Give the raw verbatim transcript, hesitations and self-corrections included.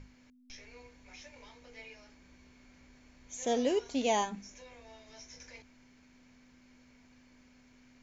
салют я